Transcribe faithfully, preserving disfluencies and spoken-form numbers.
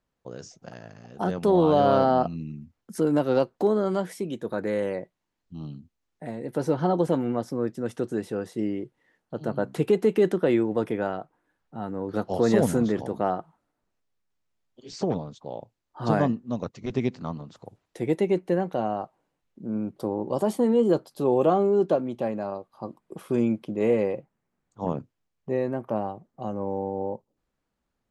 そうですね。であともあれは、うは、ん、そういうなんか学校の七不思議とかで、うん、えーやっぱその花子さんもまあそのうちの一つでしょうし、あとなんかうん。テケテケとかいうお化けが、あの、学あ、校には住んでそうなんですか。るとか、えそうなんですか。それなん、はい。なんかテケテケって何なんですか？テケテケってなんか、うんと、私のイメージだとちょっとオランウータンみたいなか雰囲気で、はい。で、なんか、あのー